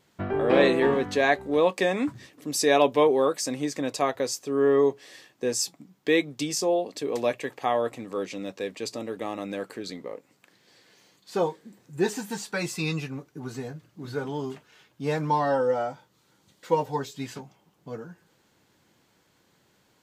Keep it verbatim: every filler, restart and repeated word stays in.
Alright, here with Jack Wilken from Seattle Boat Works, and he's going to talk us through this big diesel to electric power conversion that they've just undergone on their cruising boat. So this is the space the engine was in. It was a little Yanmar uh, twelve horse diesel motor.